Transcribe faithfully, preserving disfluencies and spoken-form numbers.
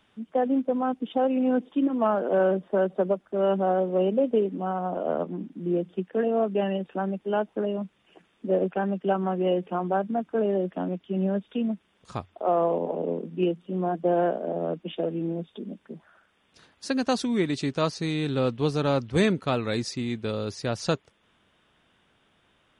تعلیم ته ما پېښور یونیورسيټي نه ما سبق ویلې دی. ما بي ایس سي کړی و، بیا مې اسلامک لا کړی و. د اسلامک لا ما بیا اسلام آباد نه کړی، د اسلامک یونیورسيټي نه. او بي ایس سي ما د پېښور یونیورسيټي نه کړی. څنګه تاسو ویلي چې تاسو له دوه زره دویم کال راځي د سیاست